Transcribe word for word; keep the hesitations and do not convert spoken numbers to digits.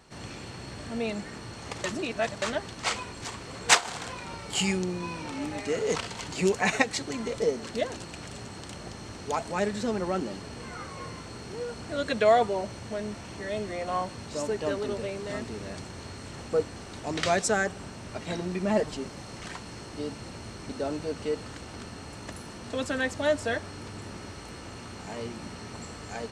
I mean, it's neat, didn't it? You did. You actually did. Yeah. Why, why did you tell me to run then? You look adorable when you're angry and all. Just don't, like don't the little vein there. Don't do that. But on the bright side, I can't even be mad at you. You, you done good, kid. So what's our next plan, sir? I... I...